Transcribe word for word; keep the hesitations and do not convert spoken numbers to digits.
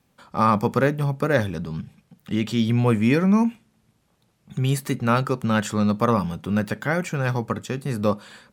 а, попереднього перегляду, який, ймовірно, містить наклеп на члена парламенту, натякаючи на його причетність до